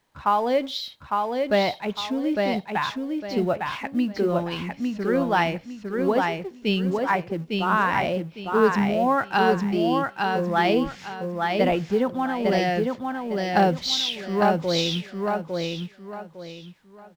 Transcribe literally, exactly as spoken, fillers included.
college, college, but I truly think I truly think what kept me going through life, through life, things I could buy. It was more of more of life, life that I didn't want to live, didn't want to live, of struggling, struggling, struggling.